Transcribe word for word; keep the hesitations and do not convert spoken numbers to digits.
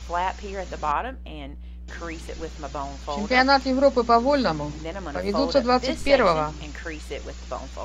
flap here at the bottom and crease it with my bone folder. Чемпионат Европы по вольному поведутся двадцать первого.